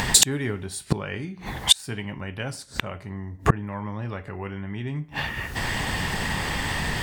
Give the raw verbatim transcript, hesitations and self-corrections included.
studio display, sitting at my desk talking pretty normally like I would in a meeting.